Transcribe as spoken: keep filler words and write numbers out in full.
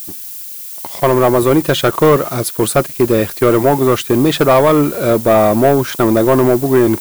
خانم رمضانی تشکر از فرصتی که در اختیار ما گذاشتین. میشه اول با ما و شنوندگان ما بگوین